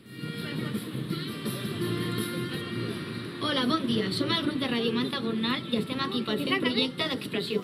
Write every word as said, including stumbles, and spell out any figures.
Hola, bon dia. Som el grup de Ràdio Manta Gornal i estem aquí pel fent projecte d'expressió.